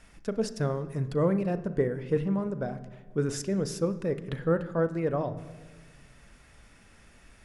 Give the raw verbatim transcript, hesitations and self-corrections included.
picked up a stone, and throwing it at the bear, hit him on the back, where the skin was so thick it hurt hardly at all.